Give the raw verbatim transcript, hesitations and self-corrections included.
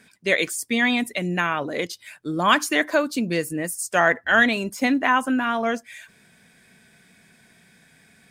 their experience and knowledge, launch their coaching business, start earning ten thousand dollars